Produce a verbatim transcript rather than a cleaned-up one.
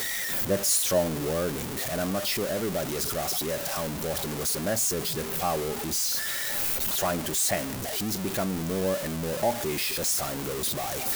That's strong wording, and I'm not sure everybody has grasped yet how important was the message that Paolo is trying to send. He's becoming more and more hawkish as time goes by.